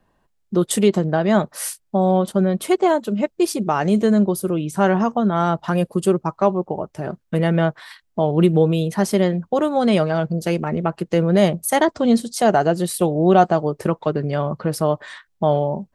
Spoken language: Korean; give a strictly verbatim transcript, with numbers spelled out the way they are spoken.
노출이 된다면, 어, 저는 최대한 좀 햇빛이 많이 드는 곳으로 이사를 하거나 방의 구조를 바꿔볼 것 같아요. 왜냐면, 어, 우리 몸이 사실은 호르몬의 영향을 굉장히 많이 받기 때문에 세라토닌 수치가 낮아질수록 우울하다고 들었거든요. 그래서, 어,